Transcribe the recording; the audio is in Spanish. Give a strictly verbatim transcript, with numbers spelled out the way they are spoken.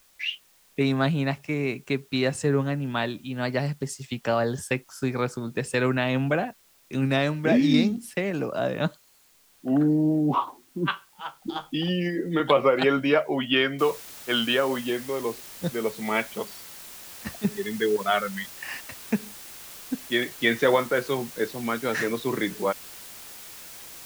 ¿Te imaginas que, que pidas ser un animal y no hayas especificado el sexo y resulte ser una hembra? Una hembra y en celo, además. Uh, y me pasaría el día huyendo, el día huyendo de los, de los machos que quieren devorarme. ¿Quién, quién se aguanta esos, esos machos haciendo su ritual?